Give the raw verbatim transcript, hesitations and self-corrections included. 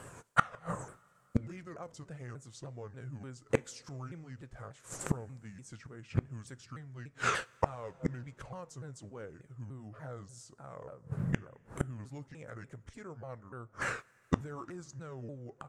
Leave it up to the hands of someone who is extremely detached from the situation, who's extremely, uh, maybe continents away, who has, uh, you know, who's looking at a computer monitor. There is no, uh,